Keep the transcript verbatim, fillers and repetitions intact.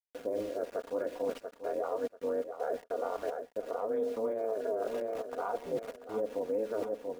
takové takové javy, to je krajská láme, aj se právě to je krásně, je povězané,